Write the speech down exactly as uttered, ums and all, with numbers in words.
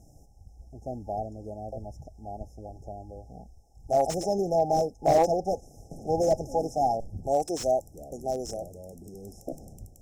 It's on bottom again. I have enough mana for one combo. Yeah. No, I'm just letting you know, my, my teleport will be up in forty-five. My ult is up. Yeah, Ignite is up.